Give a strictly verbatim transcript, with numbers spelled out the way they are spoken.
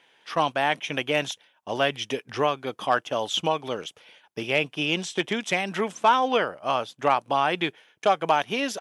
Trump action against alleged drug cartel smugglers. The Yankee Institute's Andrew Fowler uh, dropped by to talk about his